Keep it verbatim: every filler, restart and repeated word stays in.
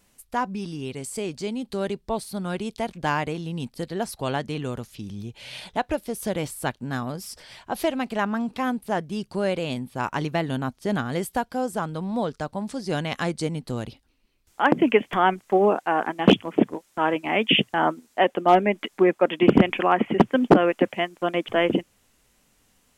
stabilire se i genitori possono ritardare l'inizio della scuola dei loro figli. La professoressa Knaus afferma che la mancanza di coerenza a livello nazionale sta causando molta confusione ai genitori. I think it's time for uh, a national school starting age. Um, at the moment, we've got a decentralised system, so it depends on each state